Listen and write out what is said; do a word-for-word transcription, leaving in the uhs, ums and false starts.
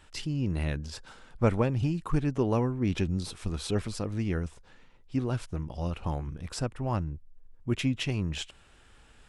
teen heads, but when he quitted the lower regions for the surface of the earth, he left them all at home except one, which he changed